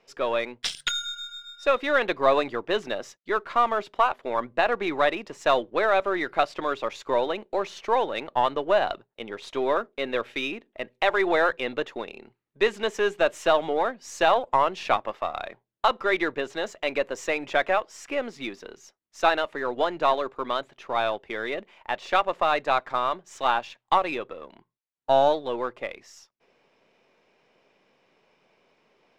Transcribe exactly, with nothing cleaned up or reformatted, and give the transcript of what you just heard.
going. So if you're into growing your business, your commerce platform better be ready to sell wherever your customers are scrolling or strolling on the web, in your store, in their feed, and everywhere in between. Businesses that sell more sell on Shopify. Upgrade your business and get the same checkout Skims uses. Sign up for your one dollar per month trial period at shopify.com slash audioboom. All lowercase.